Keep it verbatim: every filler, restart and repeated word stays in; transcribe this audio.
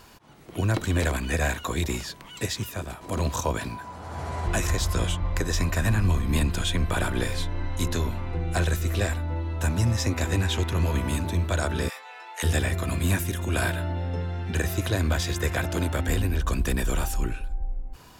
Una primera bandera arcoíris es izada por un joven. Hay gestos que desencadenan movimientos imparables. Y tú, al reciclar, también desencadenas otro movimiento imparable, el de la economía circular. Recicla envases de cartón y papel en el contenedor azul.